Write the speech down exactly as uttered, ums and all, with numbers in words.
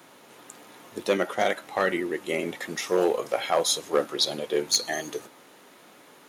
The Democratic Party regained control of the House of Representatives and